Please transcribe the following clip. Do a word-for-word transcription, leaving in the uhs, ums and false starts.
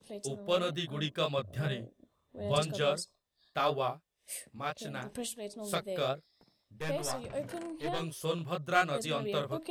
ଉପନଦୀ ଗୁଡ଼ିକ ମଧ୍ୟରେ ବଞ୍ଜର, ତାୱା, ମାଚନା, ସକ୍କର, ଡେନୱା ଏବଂ ସୋନଭଦ୍ରା ନଦୀ ଅନ୍ତର୍ଭୁକ୍ତ।